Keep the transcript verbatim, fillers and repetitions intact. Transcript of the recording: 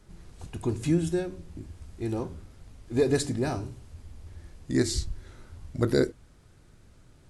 to confuse them, you know. They're, they're still young. Yes, but uh,